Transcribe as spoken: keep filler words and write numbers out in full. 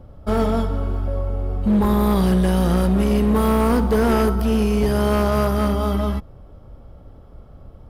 माला में मादा गया।